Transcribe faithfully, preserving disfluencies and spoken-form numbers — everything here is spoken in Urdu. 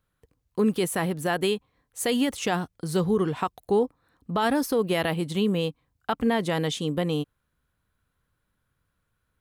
ان کے صاحبزادے سید شاہ ظہور الحق کو بارہ سو گیارہ ہجری میں اپنا جانشیں بنے ۔